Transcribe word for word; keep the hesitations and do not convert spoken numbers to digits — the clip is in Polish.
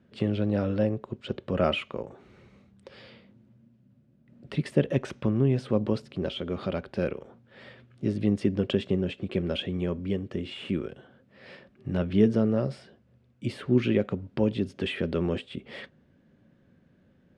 zwyciężenia lęku przed porażką. Trickster eksponuje słabostki naszego charakteru. Jest więc jednocześnie nośnikiem naszej nieobjętej siły. Nawiedza nas i służy jako bodziec do świadomości,